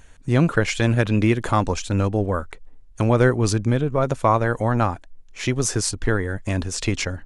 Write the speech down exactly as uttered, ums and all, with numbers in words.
The young Christian had indeed accomplished a noble work, and whether it was admitted by the father or not, she was his superior and his teacher.